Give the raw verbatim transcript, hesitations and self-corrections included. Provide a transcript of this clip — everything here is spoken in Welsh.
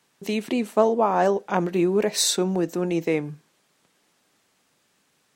Ddifrifol wael am ryw reswm wyddwn i ddim.